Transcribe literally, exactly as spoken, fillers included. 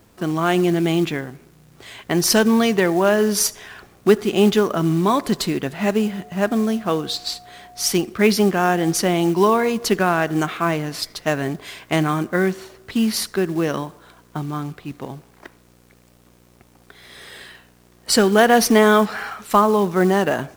and lying in a manger. And suddenly there was with the angel a multitude of heavy heavenly hosts, sing, praising God and saying, "Glory to God in the highest heaven, and on earth peace, goodwill among people." So let us now follow Vernetta